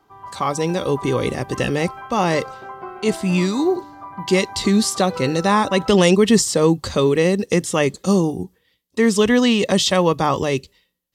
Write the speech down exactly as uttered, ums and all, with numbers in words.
causing the opioid epidemic. But if you get too stuck into that, like the language is so coded, it's like, oh, there's literally a show about like